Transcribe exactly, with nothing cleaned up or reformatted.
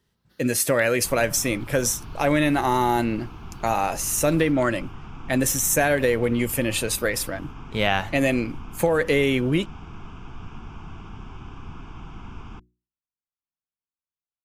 in the story, at least what I've seen, because I went in on uh, Sunday morning, and this is Saturday when you finish this race, Ren. Yeah. And then for a week